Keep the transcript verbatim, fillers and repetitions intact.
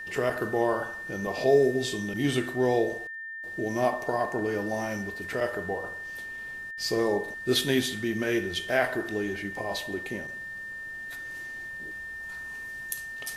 tracker bar, and the holes in the music roll will not properly align with the tracker bar. So this needs to be made as accurately as you possibly can.